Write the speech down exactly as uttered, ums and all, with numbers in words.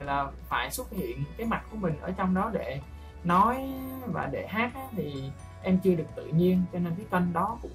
là phải xuất hiện cái mặt của mình ở trong đó để nói và để hát á, thì em chưa được tự nhiên, cho nên cái kênh đó cũng